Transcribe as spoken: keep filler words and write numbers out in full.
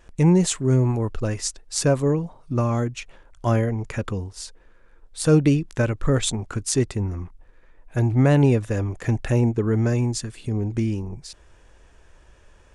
In this room were placed several large iron kettles, so deep that a person could sit in them, and many of them contained the remains of human beings.